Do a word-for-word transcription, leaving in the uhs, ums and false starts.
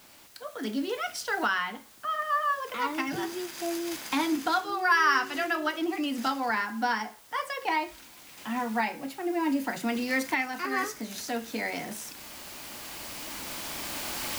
Oh, they give you an extra one. Oh, look at that, Kyla. And bubble wrap. I don't know what in here needs bubble wrap, but that's okay. All right, which one do we want to do first? You want to do yours, Kyla, first? Because uh-huh. you're so curious.